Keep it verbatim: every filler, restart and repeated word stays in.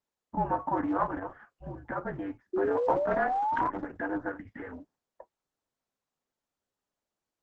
Com a coreògraf, muntà ballets per a òperes representades al Liceu.